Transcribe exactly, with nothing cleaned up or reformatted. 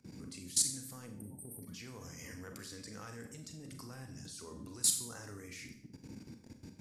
but to signify joy and representing either intimate gladness or blissful adoration.